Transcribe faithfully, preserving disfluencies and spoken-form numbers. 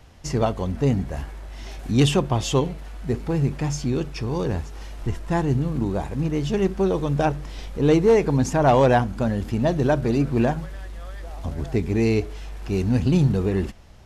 Se va contenta. Y eso pasó después de casi ocho horas de estar en un lugar. Mire, yo les puedo contar, la idea de comenzar ahora con el final de la película, aunque usted cree que no es lindo ver el